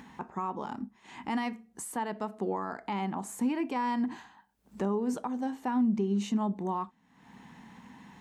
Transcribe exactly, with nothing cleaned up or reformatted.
a problem. And I've said it before, and I'll say it again, those are the foundational blocks.